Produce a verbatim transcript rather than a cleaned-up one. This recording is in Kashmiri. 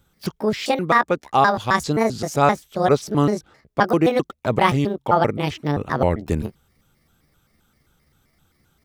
ژٕ کوششن باپتھ آو ہاسنس زٕ ساس ژورس منٛز پگوڈنُک ابراہیم کور نیشنل ایوارڈ دِنہٕ۔